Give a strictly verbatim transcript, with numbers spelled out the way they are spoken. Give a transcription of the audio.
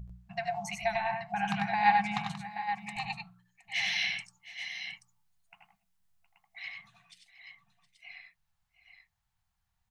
de música para relajarme.